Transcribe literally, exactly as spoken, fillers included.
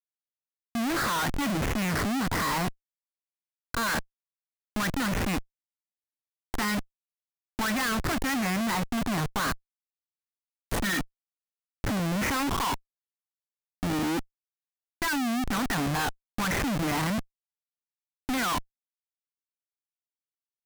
你好，这里是服务台。二，我就是。三，我让负责人来接电话。四，请您稍后。五，让您久等了，我是袁。六。